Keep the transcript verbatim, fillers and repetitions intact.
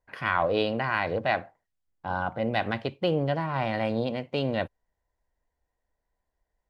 ข่าวเองได้หรือแบบอ่าเป็นแบบมาร์เก็ตติ้งก็ได้อะไรอย่างนี้เนตติ้งแบบ